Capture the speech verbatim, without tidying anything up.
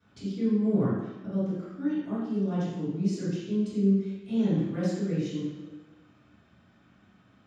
to hear more about the current archaeological research into and restoration